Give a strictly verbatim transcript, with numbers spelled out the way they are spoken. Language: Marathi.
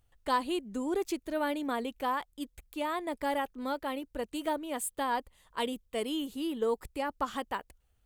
काही दूरचित्रवाणी मालिका इतक्या नकारात्मक आणि प्रतिगामी असतात आणि तरीही लोक त्या पाहतात.